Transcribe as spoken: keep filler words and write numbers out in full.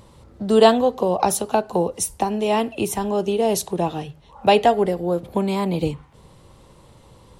Durangoko azokako standean izango dira eskuragai, baita gure webgunean ere.